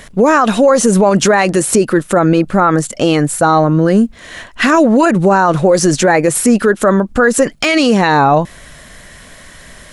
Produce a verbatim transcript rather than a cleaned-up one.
"Wild horses won't drag the secret from me," promised Anne solemnly. "How would wild horses drag a secret from a person anyhow?"